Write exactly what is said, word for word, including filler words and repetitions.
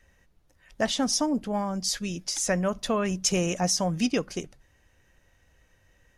La chanson doit ensuite sa notoriété à son vidéoclip.